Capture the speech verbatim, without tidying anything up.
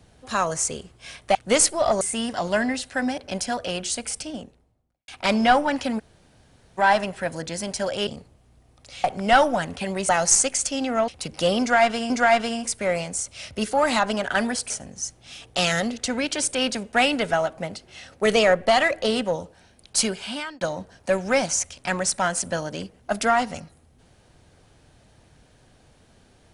policy that this will receive a learner's permit until age sixteen, and no one can receive driving privileges until eighteen. That no one can allow sixteen-year-olds to gain driving driving experience before having an unrestricted license, and to reach a stage of brain development where they are better able to handle the risk and responsibility of driving.